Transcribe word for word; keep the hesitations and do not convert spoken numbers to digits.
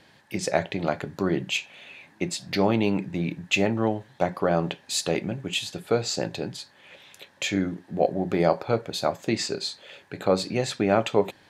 is acting like a bridge. It's joining the general background statement, which is the first sentence, to what will be our purpose, our thesis. Because yes, we are talking